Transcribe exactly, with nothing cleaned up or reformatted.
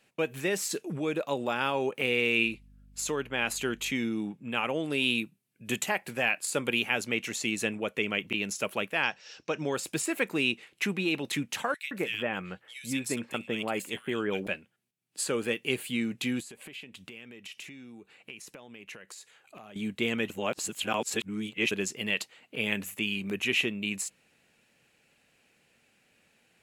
But this would allow a Swordmaster to not only detect that somebody has matrices and what they might be and stuff like that, but more specifically to be able to target them using something like Ethereal Weapon. So that if you do sufficient damage to a spell matrix, uh, you damage the life that is in it, and the magician needs